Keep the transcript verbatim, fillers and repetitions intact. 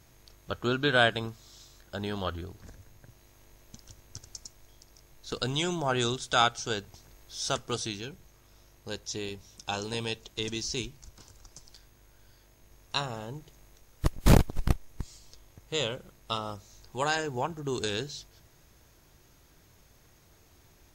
but we'll be writing a new module. So a new module starts with sub procedure. Let's say I'll name it A B C, and here uh, what I want to do is